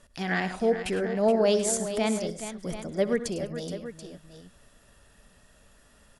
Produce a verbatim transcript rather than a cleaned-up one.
and I hope you're no ways offended with the liberty of me.